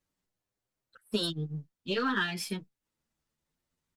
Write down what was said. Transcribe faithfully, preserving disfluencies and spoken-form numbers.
Sim, eu acho.